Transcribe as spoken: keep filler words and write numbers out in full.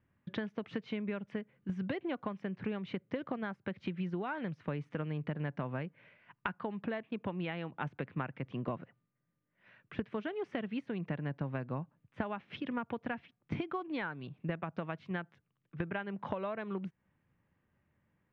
Często przedsiębiorcy zbytnio koncentrują się tylko na aspekcie wizualnym swojej strony internetowej, a kompletnie pomijają aspekt marketingowy. Przy tworzeniu serwisu internetowego cała firma potrafi tygodniami debatować nad wybranym kolorem lub